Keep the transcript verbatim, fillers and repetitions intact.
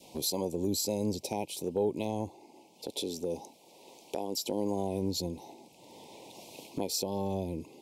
with some of the loose ends attached to the boat now, such as the bound stern lines and my saw and